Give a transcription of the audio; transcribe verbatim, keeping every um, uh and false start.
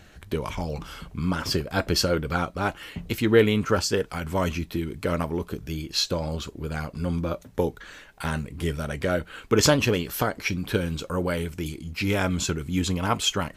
do a whole massive episode about that. If you're really interested, I advise you to go and have a look at the Stars Without Number book and give that a go. But essentially, faction turns are a way of the G M sort of using an abstract